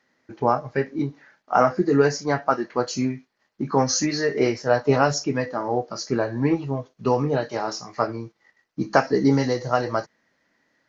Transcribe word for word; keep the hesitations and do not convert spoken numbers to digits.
toit. En fait, il, en Afrique de l'Ouest, il n'y a pas de toiture. Ils construisent et c'est la terrasse qu'ils mettent en haut parce que la nuit, ils vont dormir à la terrasse en famille. Ils tapent, ils mettent les draps, les matins.